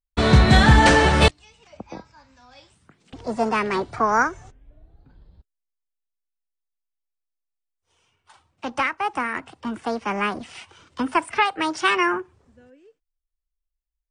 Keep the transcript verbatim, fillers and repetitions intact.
Isn't that my paw? Adopt a dog and save a life. And subscribe my channel.